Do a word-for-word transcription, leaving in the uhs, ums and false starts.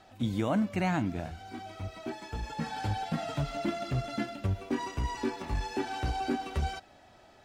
Ion Creangă.